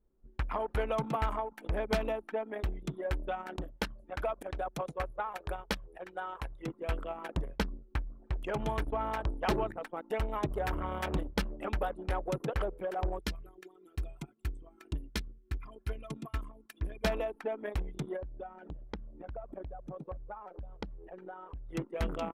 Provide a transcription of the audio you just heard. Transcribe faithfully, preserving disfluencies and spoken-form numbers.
How below my house, heaven let them in your son. The government of Posanga, and now I did your garden. Jim was one, that was a pattern like your honey. And but now was the pillar was one on one. How below my house, heaven let them in your son. The government of Posanga, and now I did your garden.